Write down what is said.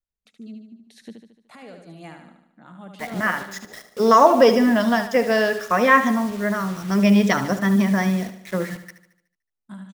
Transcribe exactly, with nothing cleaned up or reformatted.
你这个太有经验了，然后知道那老北京人了，这个烤鸭还能不知道吗？能给你讲个三天三夜，是不是？啊，